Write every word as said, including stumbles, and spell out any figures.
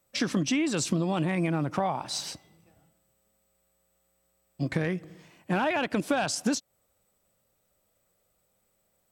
picture from Jesus, from the one hanging on the cross. Okay? And I got to confess, this